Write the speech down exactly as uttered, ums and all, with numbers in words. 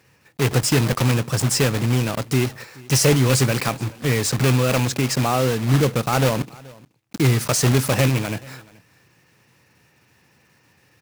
partierne, der kommer ind og præsenterer, hvad de mener, og det, det sagde de jo også i valgkampen. Øh, så på den måde er der måske ikke så meget nyt at berette om øh, fra selve forhandlingerne.